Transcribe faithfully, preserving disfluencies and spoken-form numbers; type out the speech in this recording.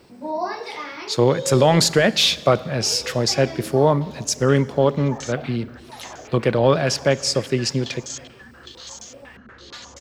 So it's a long stretch, but as Troy said before, it's very important that we look at all aspects of these new technologies.